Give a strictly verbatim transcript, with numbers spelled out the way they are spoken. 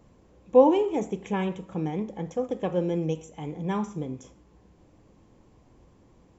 Boeing has declined to comment until the government makes an announcement